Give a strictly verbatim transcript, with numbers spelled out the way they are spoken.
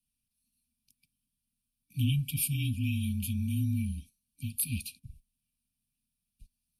Nine to five lines and no more. That's it.